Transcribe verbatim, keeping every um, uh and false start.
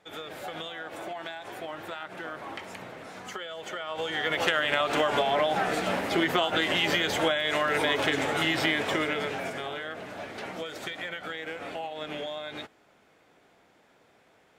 The familiar format, form factor, trail travel, you're going to carry an outdoor bottle. So we felt the easiest way in order to make it easy, intuitive, and familiar was to integrate it all in one.